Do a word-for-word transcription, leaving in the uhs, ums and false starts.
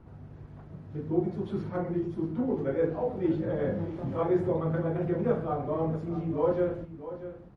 Mit Bogenzugschuss fangen nicht zu tun, weil er auch nicht. Äh, die Frage ist doch, man kann dann nicht wieder fragen, warum ziehen die Leute, die Leute